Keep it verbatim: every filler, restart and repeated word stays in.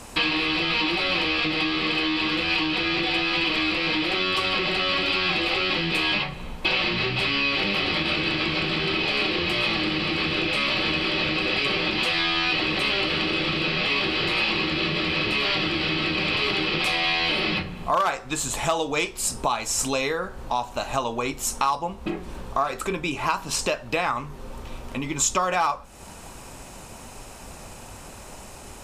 Alright, this is Hell Awaits by Slayer off the Hell Awaits album. Alright, it's going to be half a step down, and you're going to start out